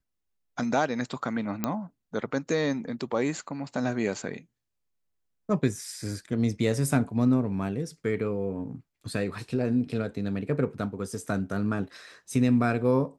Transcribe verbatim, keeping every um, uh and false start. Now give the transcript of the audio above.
andar en estos caminos, ¿no? De repente en, en tu país, ¿cómo están las vías ahí? No, pues es que mis vías están como normales, pero, o sea, igual que, la, que en Latinoamérica, pero tampoco se están tan mal. Sin embargo,